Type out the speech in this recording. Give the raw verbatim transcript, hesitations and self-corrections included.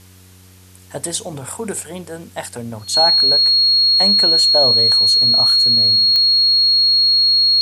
Het is onder goede vrienden echter noodzakelijk enkele spelregels in acht te nemen.